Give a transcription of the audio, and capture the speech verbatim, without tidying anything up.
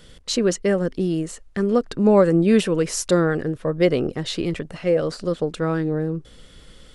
She was ill at ease, and looked more than usually stern and forbidding as she entered the Hales' little drawing-room.